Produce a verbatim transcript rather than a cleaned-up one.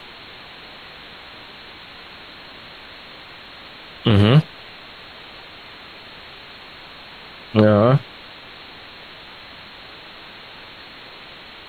Mhm. Ja.